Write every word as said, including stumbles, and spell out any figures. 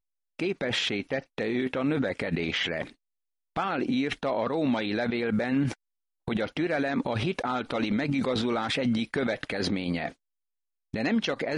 Képessé tette őt a növekedésre. Pál írta a római levélben, hogy a türelem a hit általi megigazulás egyik következménye. De nem csak ez